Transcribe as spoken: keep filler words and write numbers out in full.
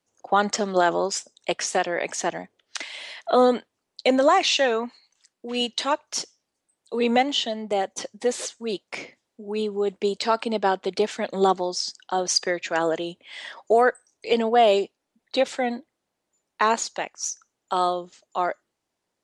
quantum levels, et cetera, et cetera. Um, in the last show, we talked, we mentioned that this week we would be talking about the different levels of spirituality, or in a way, different aspects of our